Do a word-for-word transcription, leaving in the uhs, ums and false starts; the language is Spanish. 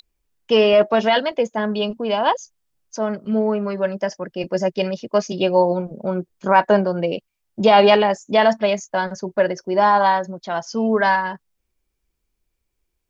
que pues realmente están bien cuidadas, son muy, muy bonitas porque pues aquí en México sí llegó un, un rato en donde ya había las, ya las playas estaban súper descuidadas, mucha basura.